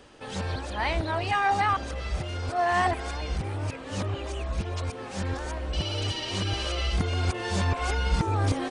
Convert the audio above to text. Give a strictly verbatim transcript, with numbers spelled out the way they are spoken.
Nei, nå gjør vi det.